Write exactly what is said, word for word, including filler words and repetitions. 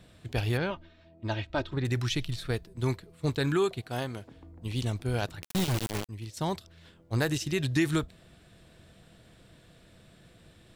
supérieurs, ils n'arrivent pas à trouver les débouchés qu'ils souhaitent. Donc Fontainebleau, qui est quand même une ville un peu attractive, une ville-centre, on a décidé de développer